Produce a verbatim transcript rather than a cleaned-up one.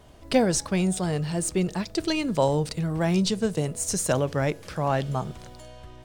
Gerris Queensland has been actively involved in a range of events to celebrate Pride Month.